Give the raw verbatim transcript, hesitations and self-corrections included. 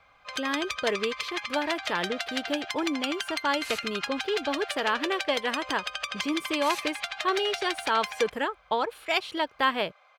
Client पर्यवेक्षक द्वारा चालू की गई उन नई सफाई तकनीकों की बहुत सराहना कर रहा था जिनसे ऑफिस हमेशा साफ सुथरा और फ्रेश लगता है।